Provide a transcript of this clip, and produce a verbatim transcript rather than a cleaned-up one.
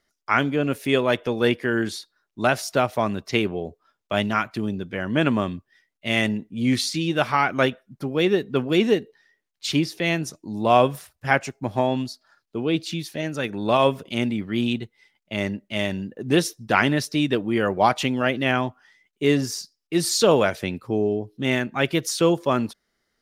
I'm going to feel like the Lakers left stuff on the table by not doing the bare minimum. And you see the hot, like the way that the way that Chiefs fans love Patrick Mahomes, the way Chiefs fans like love Andy Reid, and and this dynasty that we are watching right now is is so effing cool, man. Like it's so fun.